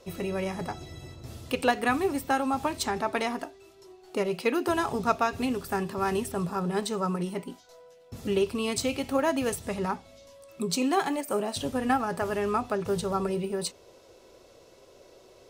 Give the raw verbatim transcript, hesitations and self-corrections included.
ફરી વળ્યા હતા। કેટલાક ગ્રામ્ય વિસ્તારોમાં પણ છાંટા પડ્યા હતા, ત્યારે ખેડૂતોના ઊભા પાકને નુકસાન થવાની સંભાવના જોવા મળી હતી। ઉલ્લેખનીય છે કે થોડા દિવસ પહેલા જિલ્લા અને સૌરાષ્ટ્રભરના વાતાવરણમાં પલટો જોવા મળી રહ્યો છે।